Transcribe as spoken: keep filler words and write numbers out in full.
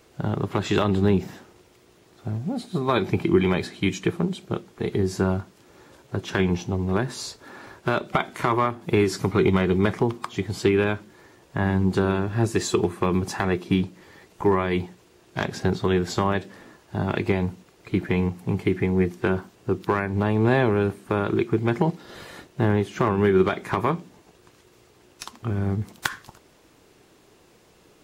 uh, the flesh is underneath. So I don't think it really makes a huge difference, but it is uh, a change nonetheless. Uh, back cover is completely made of metal, as you can see there, and uh, has this sort of uh, metallic-y grey accents on either side. Uh, again, keeping in keeping with uh, the brand name there of uh, Liquid Metal. Now I need to try and remove the back cover. Um,